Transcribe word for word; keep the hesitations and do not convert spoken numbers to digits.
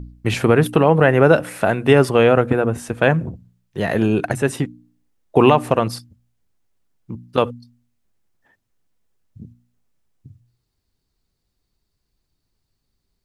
مش في باريس طول عمره، يعني بدأ في أندية صغيرة كده بس، فاهم؟ يعني الأساسي كلها في فرنسا. بالظبط.